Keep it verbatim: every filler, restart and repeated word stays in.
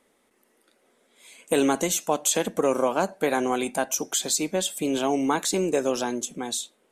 El mateix pot ser prorrogat per anualitats successives fins a un màxim de dos anys més.